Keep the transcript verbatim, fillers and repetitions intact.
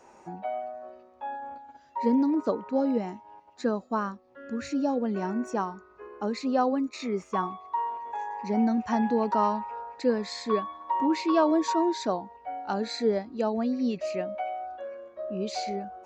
人能走多远？这话不是要问两脚，而是要问志向。人能攀多高？这事不是要问双手，而是要问意志。于是